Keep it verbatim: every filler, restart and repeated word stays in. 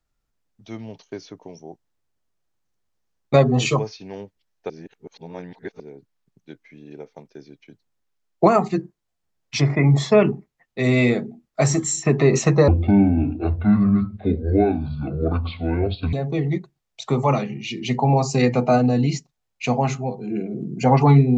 de montrer ce qu'on vaut. Ouais, bien Et sûr. toi, sinon, t'as vraiment une euh, depuis la fin de tes études. Ouais, en fait, j'ai fait une seule. Et à cette, c'était, c'était un peu, un peu unique pour moi, mon expérience. C'était un peu unique. Parce que voilà, j'ai j'ai commencé data analyst. J'ai rejoint, euh, j'ai rejoint une